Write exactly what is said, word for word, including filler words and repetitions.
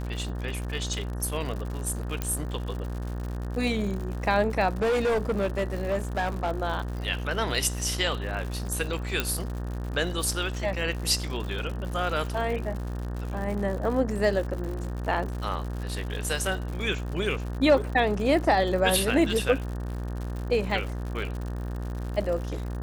Peşin peş peş çekti. Sonra da pılısını pırtısını topladı. Uy kanka böyle okunur dedin resmen bana. Ya ben ama işte şey oluyor abi. Şimdi sen okuyorsun. Ben de o sırada tekrar evet. etmiş gibi oluyorum. Ben daha rahat okuyorum. Aynen. Tabii. Aynen ama güzel okudun cidden. Aa teşekkür ederim. Sen, sen buyur buyur. Yok kanka yeterli bence. Lütfen ne lütfen. Diyorsun? İyi hadi. Buyurun. Buyurun. Hadi okuyayım.